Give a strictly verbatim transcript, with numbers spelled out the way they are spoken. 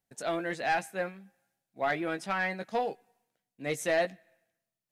Its owners asked them, "Why are you untying the colt?" And they said,